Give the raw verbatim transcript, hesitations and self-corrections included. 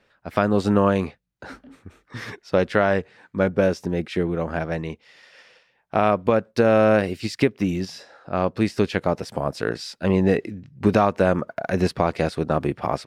I find those annoying. So I try my best to make sure we don't have any. Uh, but uh, if you skip these, uh, please still check out the sponsors. I mean, they, without them, this podcast would not be possible.